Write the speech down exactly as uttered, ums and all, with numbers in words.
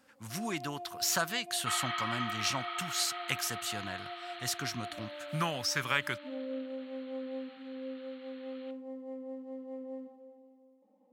vous et d'autres savez que ce sont quand même des gens tous exceptionnels. Est-ce que je me trompe ? Non, c'est vrai que...